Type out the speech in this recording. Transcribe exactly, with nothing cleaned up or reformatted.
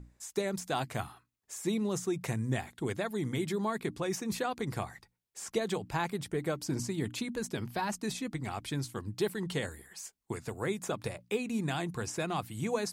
Stamps dot com. Seamlessly connect with every major marketplace and shopping cart. Schedule package pickups and see your cheapest and fastest shipping options from different carriers, with rates up to eighty-nine percent off U S